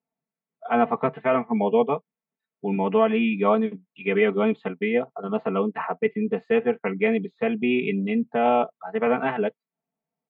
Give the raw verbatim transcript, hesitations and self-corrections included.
انا فكرت فعلا في الموضوع ده، والموضوع ليه جوانب ايجابيه وجوانب سلبيه. انا مثلا لو انت حبيت ان انت تسافر، فالجانب السلبي ان انت هتبعد عن اهلك.